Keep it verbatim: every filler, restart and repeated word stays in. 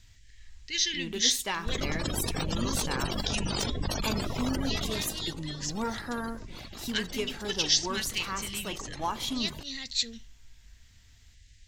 Due to the staff there, this tiny little staff, and he would just ignore her. He would give her the worst tasks, like washing.